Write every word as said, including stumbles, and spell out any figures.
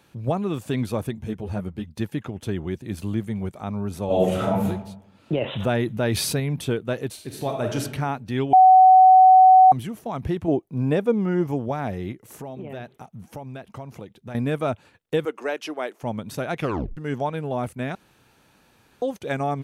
One of the things I think people have a big difficulty with is living with unresolved conflicts. Yes. They they seem to, they, it's it's like they just can't deal with it. You'll find people never move away from yeah. that uh, from that conflict. They never ever graduate from it and say, okay, move on in life now. And I'm